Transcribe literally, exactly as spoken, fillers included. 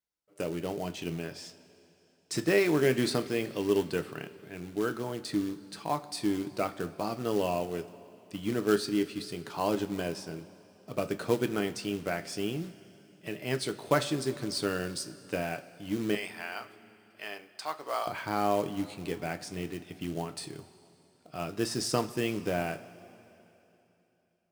that we don't want you to miss. Today we're going to do something a little different, and we're going to talk to Doctor Bhavna Lal with the University of Houston College of Medicine about the COVID nineteen vaccine and answer questions and concerns that you may have and talk about how you can get vaccinated if you want to. Uh, this is something that